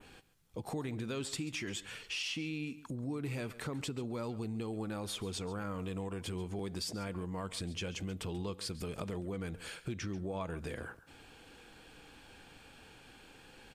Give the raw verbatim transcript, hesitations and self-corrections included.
According to those teachers, she would have come to the well when no one else was around in order to avoid the snide remarks and judgmental looks of the other women who drew water there.